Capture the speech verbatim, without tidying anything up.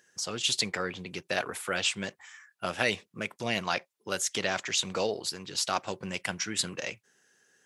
So it's just encouraging to get that refreshment of, hey, make a plan. Like, let's get after some goals and just stop hoping they come true someday.